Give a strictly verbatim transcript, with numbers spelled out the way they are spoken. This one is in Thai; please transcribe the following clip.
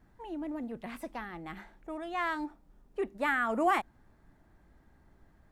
มีมันวันหยุดราชการนะรู้หรือยังหยุดยาวด้วย